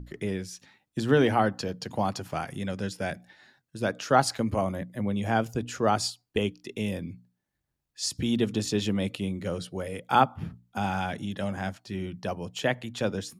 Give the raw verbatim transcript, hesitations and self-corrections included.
is is really hard to to quantify. You know, there's that there's that trust component, and when you have the trust baked in, speed of decision making goes way up. Uh, you don't have to double check each other's